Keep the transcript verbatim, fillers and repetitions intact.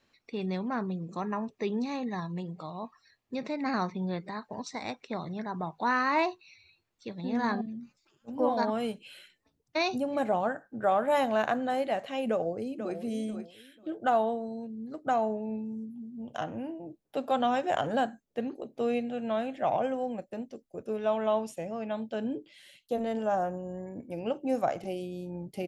Thì nếu mà mình có nóng tính hay là mình có như thế nào thì người ta cũng sẽ kiểu như là bỏ qua ấy, kiểu như là Ừm, đúng cố gắng rồi. ấy. Nhưng mà rõ rõ ràng là anh ấy đã thay đổi, bởi vì lúc đầu lúc đầu ảnh tôi có nói với ảnh là tính của tôi tôi nói rõ luôn là tính của tôi lâu lâu sẽ hơi nóng tính, cho nên là những lúc như vậy thì thì